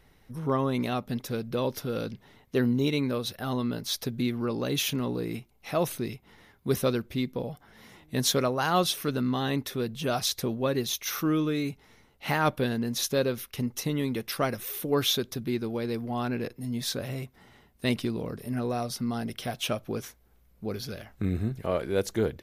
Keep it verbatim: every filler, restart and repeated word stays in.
growing up into adulthood, they're needing those elements to be relationally healthy with other people. And so it allows for the mind to adjust to what is truly happened instead of continuing to try to force it to be the way they wanted it. And you say, hey, thank you, Lord. And it allows the mind to catch up with what is there. Mm-hmm. Oh, that's good.